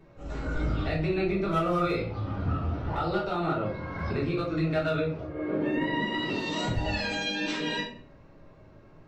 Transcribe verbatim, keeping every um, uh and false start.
একদিন না একদিন তো ভালো হবে। আল্লাহ তো আমারও, দেখি কতদিন কাটাবে।